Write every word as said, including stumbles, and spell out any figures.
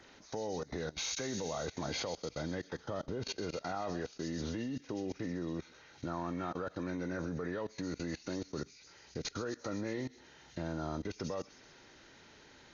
forward here and stabilize myself as I make the cut. This is obviously the tool to use. Now, I'm not recommending everybody else use these things, but it's, it's great for me, and I'm just about